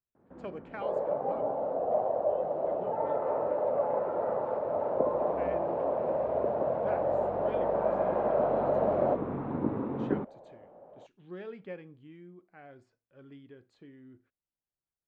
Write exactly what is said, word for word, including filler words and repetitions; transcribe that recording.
till the cows come home. And that's really what chapter two, just really getting you as a leader to